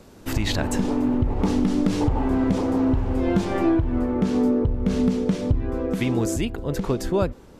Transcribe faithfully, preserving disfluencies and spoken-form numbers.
die staat. Wie Musik und Kultur